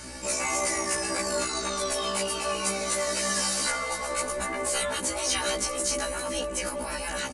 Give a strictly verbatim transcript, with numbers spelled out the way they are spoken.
さんがつにじゅうはちにち土曜日、時刻は夜はち